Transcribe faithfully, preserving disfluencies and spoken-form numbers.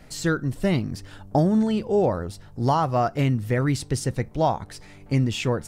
certain things. Only ores, lava, and very specific blocks. In the short